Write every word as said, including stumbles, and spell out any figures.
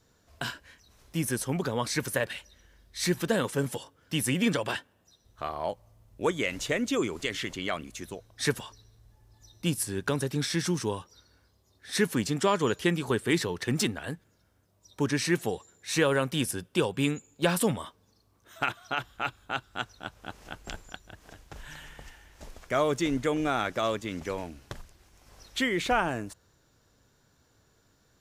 啊，弟子从不敢忘师傅栽培，师傅但有吩咐，弟子一定照办。好，我眼前就有件事情要你去做。师傅，弟子刚才听师叔说，师傅已经抓住了天地会匪首陈近南，不知师傅是要让弟子调兵押送吗？哈哈哈哈哈哈！高进忠啊，高进忠，至善